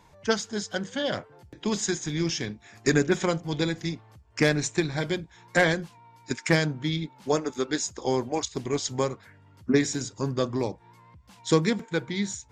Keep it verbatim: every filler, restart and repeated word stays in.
justice and fair. Two-state solution in a different modality can still happen, and it can be one of the best or most prosperous places on the globe. So give the peace